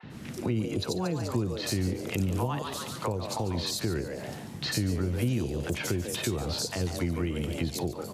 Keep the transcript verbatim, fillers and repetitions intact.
We, it's always good to invite God's Holy Spirit to reveal the truth to us as we read his book.